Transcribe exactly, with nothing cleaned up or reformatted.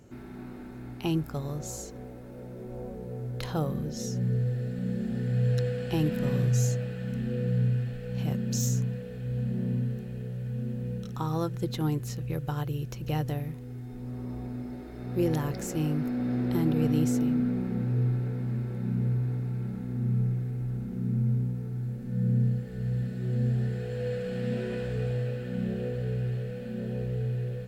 ankles, toes, ankles, hips. All of the joints of your body together, relaxing and releasing.